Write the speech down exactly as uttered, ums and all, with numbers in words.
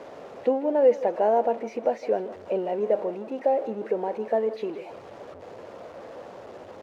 Tuvo una destacada participación en la vida política y diplomática de Chile.